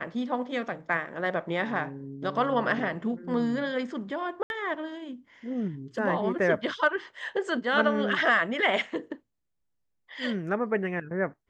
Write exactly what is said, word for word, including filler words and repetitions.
ถานที่ท่องเที่ยวต่างๆอะไรแบบเนี้ยอืค่ะแล้วก็รวมอาหารทุกมื้อเลมยสุดยอดมากเลยอืมจะใช่บอกว่ามันพี่แต่แบบสุดยอดมันสุดยอดมันตรงอาหารนี่แหละ อืมแล้วมันเป็นยังไงแบบ